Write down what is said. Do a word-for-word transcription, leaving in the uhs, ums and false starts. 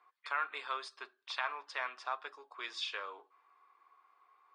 Currently hosts the Channel ten topical quiz show.